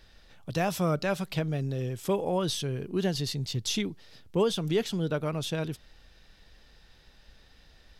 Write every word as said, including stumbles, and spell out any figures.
Og derfor, derfor kan man øh, få årets øh, uddannelsesinitiativ, både som virksomhed, der gør noget særligt,